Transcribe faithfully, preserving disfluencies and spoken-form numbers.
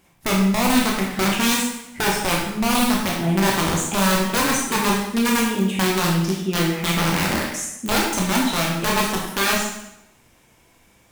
from many different countries who spoke many different languages, and it was, it was really intriguing to hear how that works. Not to mention, it was the first